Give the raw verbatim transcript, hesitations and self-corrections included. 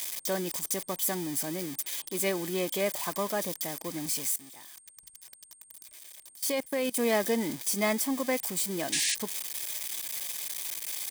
했던 이 국제법상 문서는 이제 우리에게 과거가 됐다고 명시했습니다. 씨에프에이 조약은 지난 천구백구십 년 북